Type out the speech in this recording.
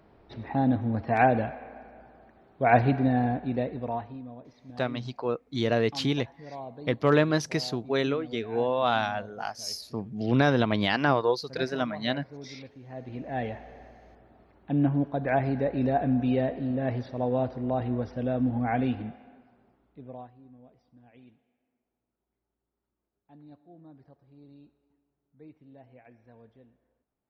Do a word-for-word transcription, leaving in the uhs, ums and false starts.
a México y era de Chile. El problema es que su vuelo llegó a las una de la mañana o dos o tres de la mañana.